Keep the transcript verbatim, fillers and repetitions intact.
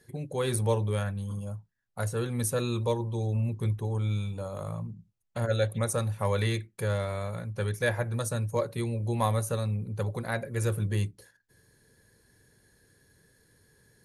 يكون كويس برضو يعني. على سبيل المثال برضو ممكن تقول آه، أهلك مثلا حواليك، آه، أنت بتلاقي حد مثلا في وقت يوم الجمعة مثلا أنت بكون قاعد أجازة في البيت.